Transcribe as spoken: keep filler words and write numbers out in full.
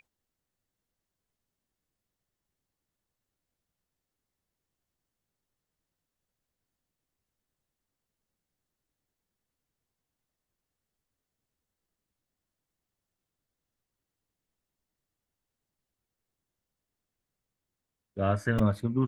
Galatasaray maçında